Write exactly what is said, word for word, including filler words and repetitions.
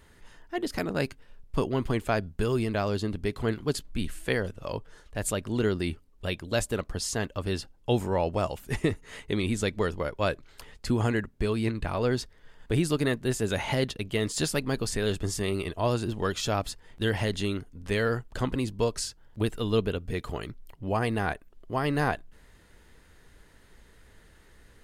I just kind of like put one point five billion dollars into Bitcoin. Let's be fair, though. That's like literally like less than a percent of his overall wealth. I mean, he's like worth what, what, two hundred billion dollars? But he's looking at this as a hedge against, just like Michael Saylor's been saying in all of his workshops, they're hedging their company's books with a little bit of Bitcoin. Why not? Why not?